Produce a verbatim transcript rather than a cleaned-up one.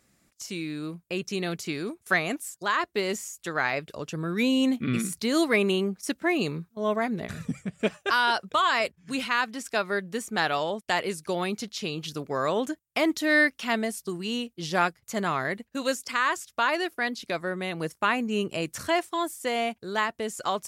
to eighteen oh two, France, lapis-derived ultramarine mm. is still reigning supreme. A little rhyme there. uh, but we have discovered this metal that is going to change the world. Enter chemist Louis-Jacques Thenard, who was tasked by the French government with finding a très français lapis ultra